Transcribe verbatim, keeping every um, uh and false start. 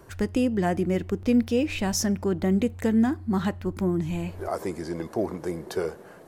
राष्ट्रपति Vladimir Putin के शासन को दंडित करना महत्वपूर्ण है। I think is an important thing to